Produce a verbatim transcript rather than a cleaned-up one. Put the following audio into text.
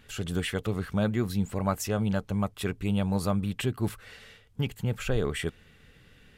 Przejść do światowych mediów z informacjami na temat cierpienia Mozambijczyków nikt nie przejął się.